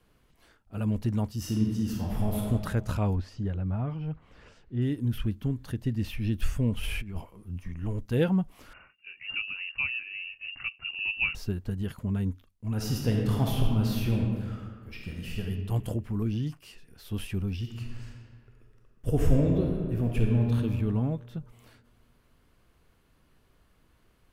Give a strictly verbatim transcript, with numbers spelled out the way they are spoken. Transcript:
La montée de l'antisémitisme en France, qu'on traitera aussi à la marge. Et nous souhaitons traiter des sujets de fond sur du long terme. C'est-à-dire qu'on a une, on assiste à une transformation que je qualifierais d'anthropologique, sociologique, profonde, éventuellement très violente.